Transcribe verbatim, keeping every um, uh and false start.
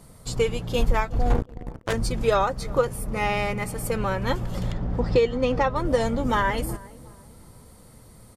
A gente teve que entrar com antibióticos, né, nessa semana, porque ele nem tava andando mais.